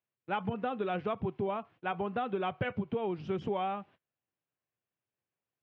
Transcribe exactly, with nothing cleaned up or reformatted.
l'abondance de la joie pour toi, l'abondance de la paix pour toi ce soir.